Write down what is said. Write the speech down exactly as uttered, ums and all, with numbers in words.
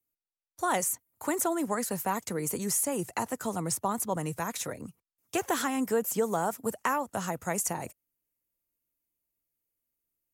Plus, Quince only works with factories that use safe, ethical, and responsible manufacturing. Get the high-end goods you'll love without the high price tag.